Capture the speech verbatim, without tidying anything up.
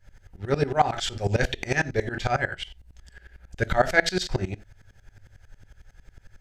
really rocks with a lift and bigger tires. The Carfax is clean,